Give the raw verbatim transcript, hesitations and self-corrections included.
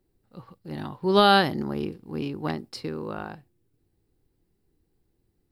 you know, hula, and we, we went to, uh,